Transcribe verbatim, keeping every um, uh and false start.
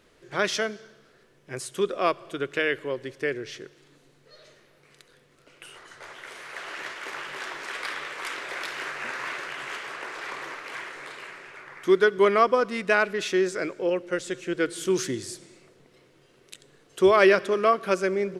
passion and stood up to the clerical dictatorship. To the Gonabadi dervishes and all persecuted Sufis, to Ayatollah Kazemine